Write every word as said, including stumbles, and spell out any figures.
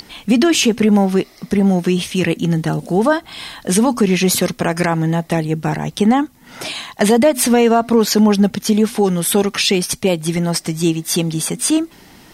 Ведущая прямого, прямого эфира Инна Долгова, звукорежиссер программы Наталья Баракина. Задать свои вопросы можно по телефону сорок шесть пять девяносто девять семьдесят семь